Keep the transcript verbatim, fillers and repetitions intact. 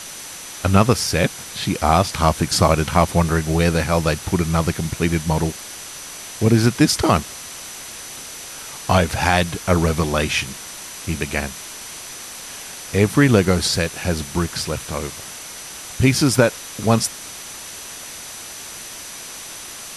Another set? She asked, half excited, half wondering where the hell they'd put another completed model. What is it this time? I've had a revelation, he began. Every Lego set has bricks left over. Pieces that once